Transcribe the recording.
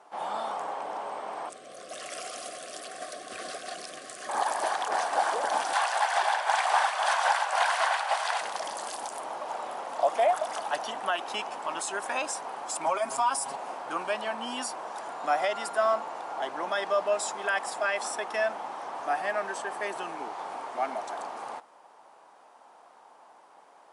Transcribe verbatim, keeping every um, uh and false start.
Okay, I keep my kick on the surface, small and fast, don't bend your knees, my head is down, I blow my bubbles, relax five seconds, my hand on the surface, don't move. One more time.